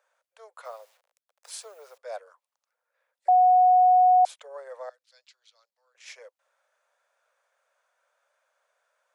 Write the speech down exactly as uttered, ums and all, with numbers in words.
Do come. The sooner the better. Story of our adventures on board ship.